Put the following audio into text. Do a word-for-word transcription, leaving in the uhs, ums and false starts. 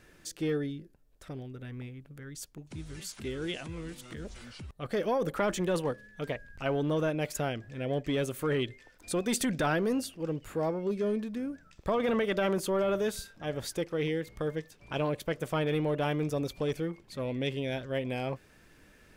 Scary tunnel that I made. Very spooky, very scary. I'm very scared. Okay, oh, the crouching does work. Okay, I will know that next time, and I won't be as afraid. So with these two diamonds, what I'm probably going to do, probably gonna make a diamond sword out of this. I have a stick right here, it's perfect. I don't expect to find any more diamonds on this playthrough, so I'm making that right now.